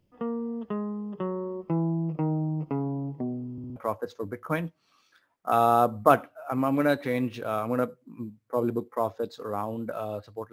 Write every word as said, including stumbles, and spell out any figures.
Profits for Bitcoin. Uh, but I'm, I'm going to change, uh, I'm going to probably book profits around uh, support